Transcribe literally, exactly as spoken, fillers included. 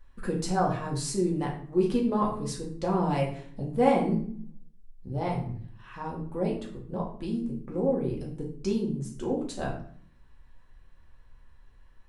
could tell how soon that wicked Marquis would die, and then, then how great would not be the glory of the Dean's daughter.